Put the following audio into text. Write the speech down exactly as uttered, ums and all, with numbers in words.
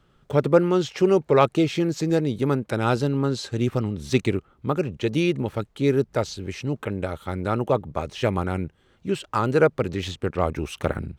خۄطبن منٛز چھُنہٕ پُلاکیشن سندین یِمن تناضن منز حریفن ہُند ذِکر، مگر جدید مُفکِر تس وِشنوُ کنڈا خاندانُک اکھ بادشاہ مانان، یُس آندھرا پردیشس پیٹھ راج اوس کران ۔